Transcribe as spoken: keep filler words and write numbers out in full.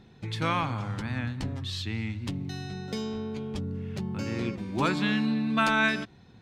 torrent sea, but it wasn't my